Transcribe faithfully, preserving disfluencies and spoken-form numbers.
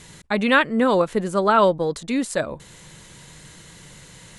I do not know if it is allowable to do so.